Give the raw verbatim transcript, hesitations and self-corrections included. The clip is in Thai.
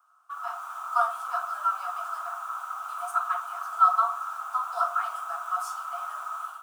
แบบกรณีที่แบบเออเรายังไม่เคยแบบมีเพศสัมพันธ์เนี่ยคือเราต้องต้องตรวจไหมหรือแบบเราฉีดได้เลย